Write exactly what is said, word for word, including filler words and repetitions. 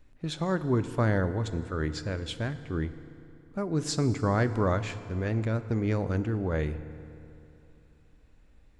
His hardwood fire wasn't very satisfactory, but with some dry brush the men got the meal underway.